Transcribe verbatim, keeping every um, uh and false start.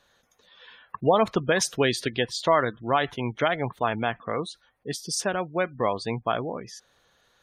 One of the best ways to get started writing Dragonfly macros is to set up web browsing by voice.